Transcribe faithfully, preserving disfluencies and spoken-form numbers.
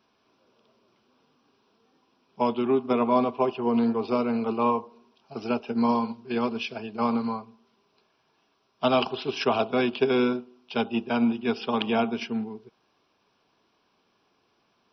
با درود بر روان پاک بنیانگذار انقلاب حضرت امام به یاد شهیدانمان، علل خصوص شهدایی که جدیداً دیگه سالگردشون بود.